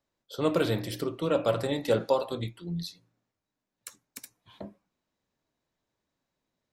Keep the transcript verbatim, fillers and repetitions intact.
Sono presenti strutture appartenenti al porto di Tunisi.